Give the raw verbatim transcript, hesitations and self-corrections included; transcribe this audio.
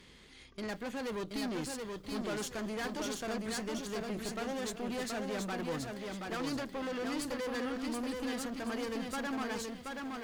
En la plaza de Botines, plaza de Botines junto a los candidatos, estará el presidente del Principado de Asturias, Adrián Barbón. La Unión del Pueblo Leonés celebra el último mitin en Santa María del Páramo a las